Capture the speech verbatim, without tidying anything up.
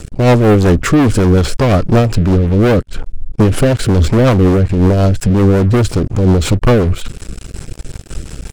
While there is a truth in this thought not to be overlooked, the effects must now be recognized to be more distant than was supposed.